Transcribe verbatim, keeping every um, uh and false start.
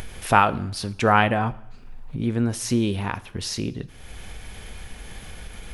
Fountains have dried up, even the sea hath receded.